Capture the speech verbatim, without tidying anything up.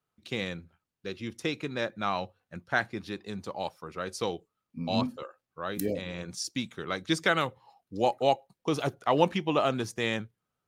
you can, that you've taken that now and package it into offers, right? So mm-hmm. author, right? Yeah. And speaker, like just kind of walk, walk because I, I want people to understand